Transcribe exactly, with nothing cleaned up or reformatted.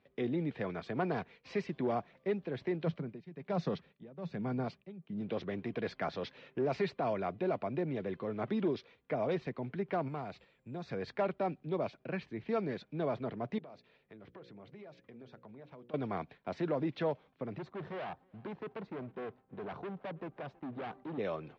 El índice a una semana se sitúa en trescientos treinta y siete casos y a dos semanas en quinientos veintitrés casos. La sexta ola de la pandemia del coronavirus cada vez se complica más. No se descartan nuevas restricciones, nuevas normativas en los próximos días en nuestra comunidad autónoma. Así lo ha dicho Francisco Igea, vicepresidente de la Junta de Castilla y León.